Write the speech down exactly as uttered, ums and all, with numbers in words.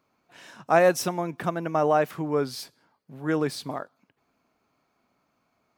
I had someone come into my life who was really smart.